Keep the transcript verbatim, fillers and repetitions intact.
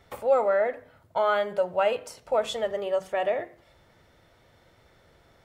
forward on the white portion of the needle threader,